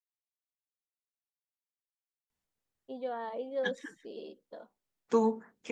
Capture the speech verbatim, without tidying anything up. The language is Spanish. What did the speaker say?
Y yo, ay, Diosito. Tú,